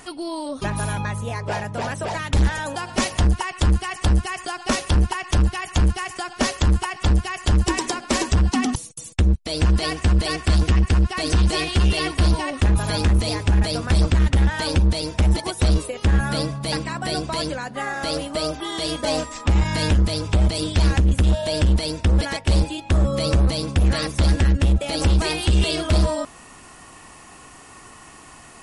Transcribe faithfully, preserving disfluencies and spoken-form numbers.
Já tá na base e agora toma socadão. Vem, vem, vem, vem, vem, vem, vem, vem,